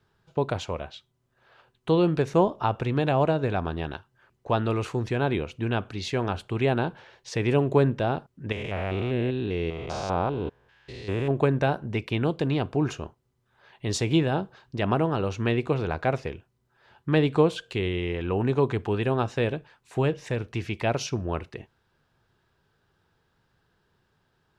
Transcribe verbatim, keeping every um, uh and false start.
pocas horas. Todo empezó a primera hora de la mañana, cuando los funcionarios de una prisión asturiana se dieron cuenta de, se dieron cuenta de que no tenía pulso. Enseguida llamaron a los médicos de la cárcel. Médicos que lo único que pudieron hacer fue certificar su muerte.